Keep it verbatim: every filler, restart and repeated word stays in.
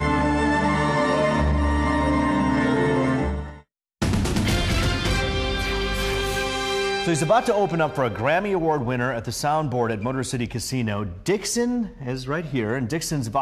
So he's about to open up for a Grammy Award winner at the soundboard at Motor City Casino. Dixon is right here, and Dixon's about